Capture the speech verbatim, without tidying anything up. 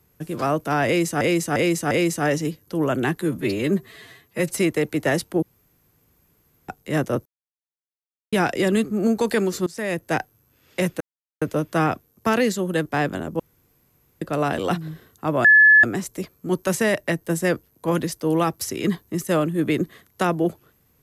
Väkivaltaa ei, saa, ei, saa, ei, saa, ei saisi tulla näkyviin, että siitä ei pitäisi puhua. Ja, tot, ja, ja nyt mun kokemus on se, että, että tota, parisuhdepäivänä voi aika lailla mm. avoimesti, mutta se, että se kohdistuu lapsiin, niin se on hyvin tabu.